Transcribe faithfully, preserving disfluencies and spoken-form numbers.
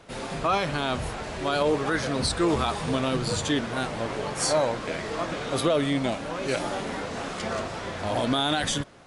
I have my old original school hat from when I was a student at Hogwarts. Oh, okay. As well, you know. Yeah. Oh man, action.